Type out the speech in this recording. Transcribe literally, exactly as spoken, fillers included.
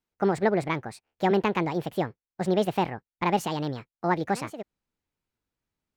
como os glóbulos brancos, que aumentan cando hai infección, os niveis de ferro, para ver se hai anemia, ou a glicosa.